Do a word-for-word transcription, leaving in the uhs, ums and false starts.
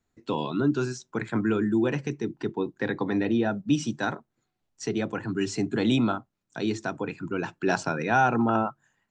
todo, ¿no? Entonces, por ejemplo, lugares que te, que po- te recomendaría visitar sería, por ejemplo, el centro de Lima. Ahí está, por ejemplo, las plazas de Arma,